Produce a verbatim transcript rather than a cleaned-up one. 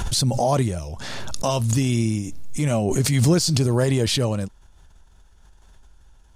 some audio of the, you know, if you've listened to the radio show and it